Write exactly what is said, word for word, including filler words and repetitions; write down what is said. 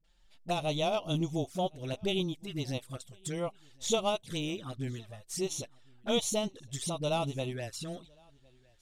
Par ailleurs, un nouveau fonds pour la pérennité des infrastructures sera créé en deux mille vingt-six, un cent du cent dollars d'évaluation